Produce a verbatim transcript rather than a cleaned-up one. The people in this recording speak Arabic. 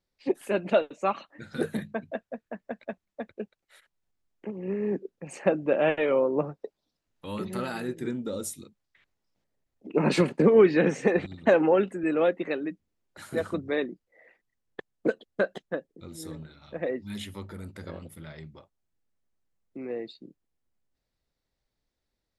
تصدق صح. تصدق ايوه والله. هو طالع عليه ترند اصلا. ما شفتوش بس مم. لما قلت دلوقتي خليتني اخد بالي. خلصانه يا عم. ماشي ماشي، فكر انت كمان في لعيب بقى. ماشي.